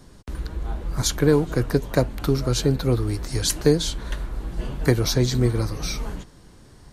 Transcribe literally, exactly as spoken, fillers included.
Es creu que aquest cactus va ser introduït i estès per ocells migradors.